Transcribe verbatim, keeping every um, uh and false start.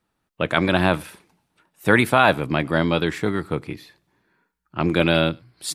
Like, I'm going to have thirty-five of my grandmother's sugar cookies. I'm going to